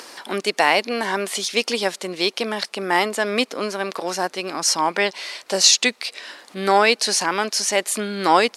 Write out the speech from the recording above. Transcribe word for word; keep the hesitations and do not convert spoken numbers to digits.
Und die beiden haben sich wirklich auf den Weg gemacht, gemeinsam mit unserem großartigen Ensemble das Stück neu zusammenzusetzen, neu